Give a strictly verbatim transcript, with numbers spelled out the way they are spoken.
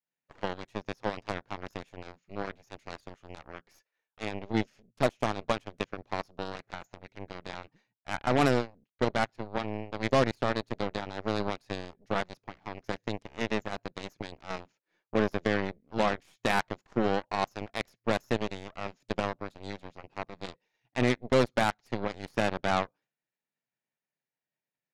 uh, which is this whole entire conversation of more decentralized social networks. And we've touched on a bunch of different possible like, paths that we can go down. Uh, I want to go back to one that we've already started to go down. I really want to drive this point home because I think it is at the basement of what is a very large stack of cool, awesome expressivity of developers and users on top of it. And it goes back to what you said about